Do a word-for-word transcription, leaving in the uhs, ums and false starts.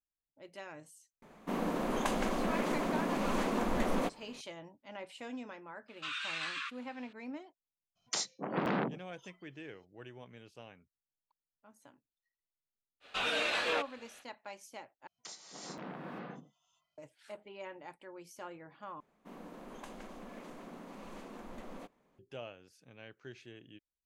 It does. Presentation, and I've shown you my marketing plan. Do we have an agreement? You know, I think we do. Where do you want me to sign? Awesome. I'll go over this step by step at the end after we sell your home. It does, and I appreciate you